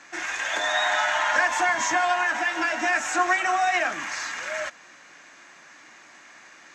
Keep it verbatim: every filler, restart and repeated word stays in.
That's our show, and I thank my guest, Serena Williams.